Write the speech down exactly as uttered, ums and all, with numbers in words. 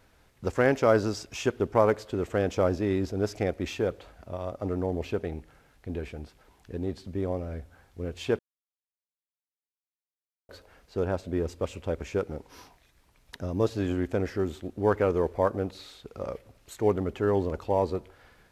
The franchises ship the products to the franchisees, and this can't be shipped uh, under normal shipping conditions. It needs to be on a, when it's shipped, so it has to be a special type of shipment. Uh, most of these refinishers work out of their apartments, uh, store their materials in a closet,